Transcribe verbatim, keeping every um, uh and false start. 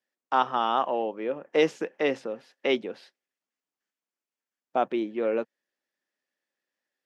Ajá, obvio. Es esos, ellos. Papi, yo lo